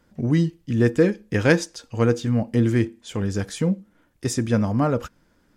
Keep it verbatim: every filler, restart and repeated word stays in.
Oui, il était et reste relativement élevé sur les actions, et c'est bien normal après.